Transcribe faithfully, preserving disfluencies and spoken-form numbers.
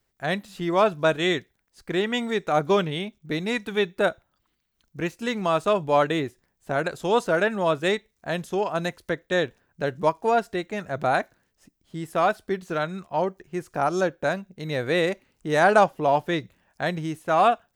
and she was buried, screaming with agony beneath with the bristling mass of bodies. So sudden was it and so unexpected that Buck was taken aback. He saw spits run out his scarlet tongue in a way he had of laughing, and he saw